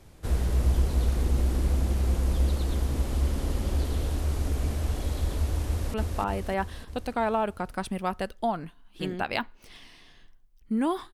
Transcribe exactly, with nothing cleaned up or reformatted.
paita ja totta kai laadukkaat kasmirvaatteet on hintavia. Mm. No,